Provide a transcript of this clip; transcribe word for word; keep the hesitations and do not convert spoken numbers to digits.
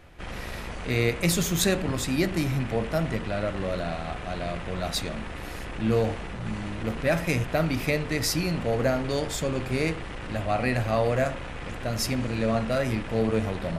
Eh, eso sucede por lo siguiente, y es importante aclararlo a la, a la población. Los, los peajes están vigentes, siguen cobrando, solo que las barreras ahora están siempre levantadas y el cobro es automático.